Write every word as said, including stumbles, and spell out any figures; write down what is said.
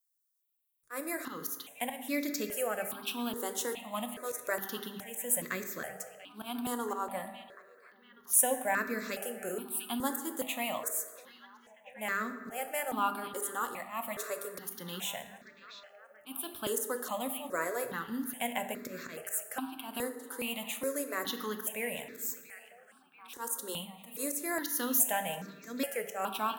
I'm your host, and I'm here to take you on a virtual adventure to one of the most breathtaking places in Iceland, Landmannalaugar. So grab your hiking boots and let's hit the trails. Now, Landmannalaugar is not your average hiking destination. It's a place where colorful Rhyolite Mountains and epic day hikes come together to create a truly magical experience. Trust me, the views here are so stunning, they'll make your jaw drop